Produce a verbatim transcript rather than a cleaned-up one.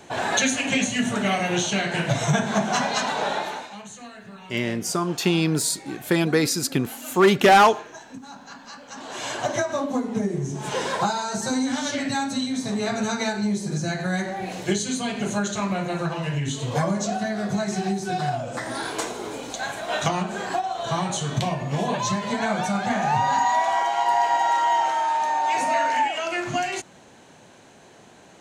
Just in case you forgot, I was checking. I'm sorry for... And some teams' fan bases can freak out. A couple of quick things. Uh, so you haven't been down to Houston. You haven't hung out in Houston, is that correct? This is like the first time I've ever hung in Houston. And what's your favorite place in Houston now? Con concert pub. No. Check your notes, okay. Is there any other place?